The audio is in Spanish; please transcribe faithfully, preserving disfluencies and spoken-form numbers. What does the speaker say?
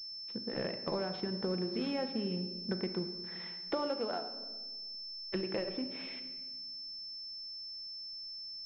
eh, oración todos los días y lo que tú, todo lo que va a explicar así.